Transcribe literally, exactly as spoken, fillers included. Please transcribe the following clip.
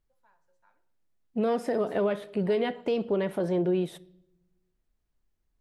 eu faça, sabe? Nossa, eu, eu acho que ganha tempo, né, fazendo isso.